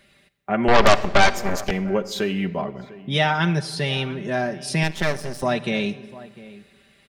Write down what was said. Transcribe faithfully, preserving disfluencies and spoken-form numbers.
I'm more about the backs in this game. What say you, Bogman? Yeah, I'm the same. Uh, Sanchez is like a